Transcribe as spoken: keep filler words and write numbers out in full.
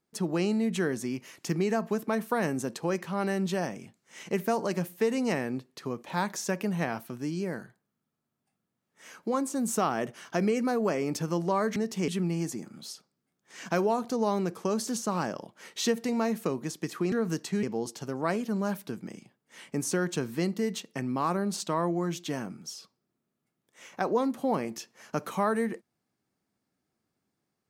to Wayne, New Jersey to meet up with my friends at ToyCon N J. It felt like a fitting end to a packed second half of the year. Once inside, I made my way into the large gymnasiums. I walked along the closest aisle, shifting my focus between of the two tables to the right and left of me, in search of vintage and modern Star Wars gems. At one point, a carded